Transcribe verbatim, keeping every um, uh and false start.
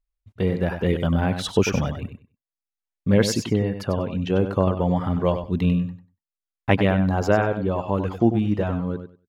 به ده دقیقه مکس خوش اومدین. مرسی که تا اینجای کار با ما همراه بودین. اگر نظر یا حال خوبی در مورد